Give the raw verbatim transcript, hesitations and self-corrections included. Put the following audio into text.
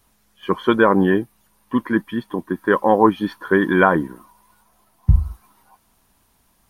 Sur ce dernier, toutes les pistes ont été enregistrées live.